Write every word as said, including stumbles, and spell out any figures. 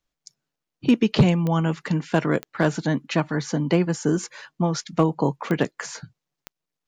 He became one of Confederate President Jefferson Davis's most vocal critics.